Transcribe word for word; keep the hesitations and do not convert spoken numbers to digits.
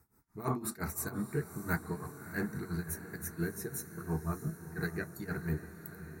Va a buscar sempre un acord entre les espècies romana, grega i armènia.